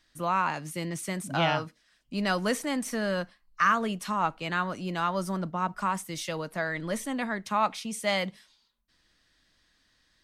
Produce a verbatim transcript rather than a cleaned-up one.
lives in the sense yeah. of, you know, listening to Allie talk. And I, you know, I was on the Bob Costas show with her and listening to her talk, she said,